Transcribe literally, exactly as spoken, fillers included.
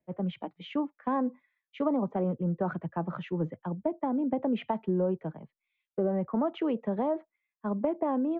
בית המשפט, ושוב כאן, שוב אני רוצה למתוח את הקו החשוב הזה, הרבה פעמים בית המשפט לא יתערב, ובמקומות שהוא יתערב, הרבה פעמים